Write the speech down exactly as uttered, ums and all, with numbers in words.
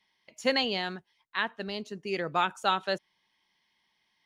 ten a.m. at the Mansion Theater box office.